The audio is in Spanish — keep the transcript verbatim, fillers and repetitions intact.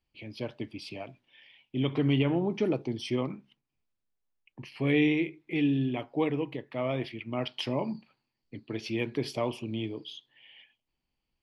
inteligencia artificial. Y lo que me llamó mucho la atención fue el acuerdo que acaba de firmar Trump, el presidente de Estados Unidos,